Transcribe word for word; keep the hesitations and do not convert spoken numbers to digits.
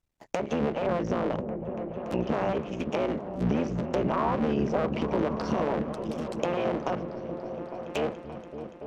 and even Arizona. Okay, and these and all these are people of color, and of and